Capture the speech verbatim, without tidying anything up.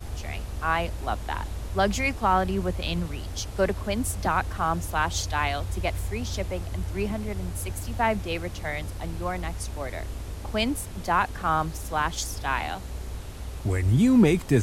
manufacturing. I love that. Luxury quality within reach. Go to quince.com slash style to get free shipping and three sixty-five day returns on your next order. Quince.com slash style. When you make decisions,